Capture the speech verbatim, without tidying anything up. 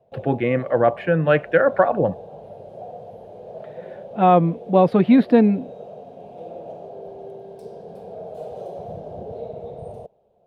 multiple game eruption, like they're a problem. Um, well, so Houston